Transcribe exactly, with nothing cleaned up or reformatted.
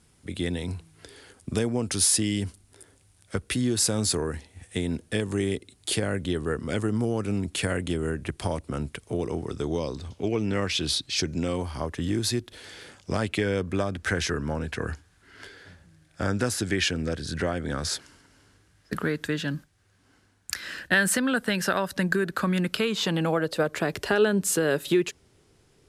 beginning. They want to see a P U sensor in every caregiver, every modern caregiver department all over the world. All nurses should know how to use it, like a blood pressure monitor. And that's the vision that is driving us. It's a great vision. And similar things are often good communication in order to attract talents, uh, future